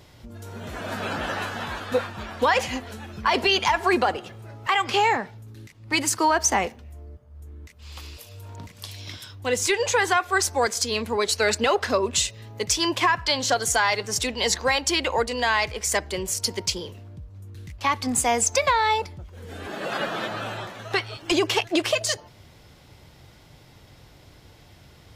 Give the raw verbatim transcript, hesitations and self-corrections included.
What? I beat everybody. I don't care. Read the school website. When a student tries out for a sports team for which there is no coach, the team captain shall decide if the student is granted or denied acceptance to the team. Captain says denied. But you can't, you can't just...